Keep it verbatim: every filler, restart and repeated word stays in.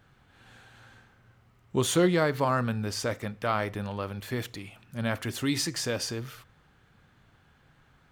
Well, Suryai Varman the Second died in eleven fifty, and after three successive